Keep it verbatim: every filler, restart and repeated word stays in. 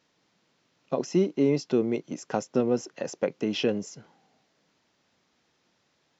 Oxy aims to meet its customers' expectations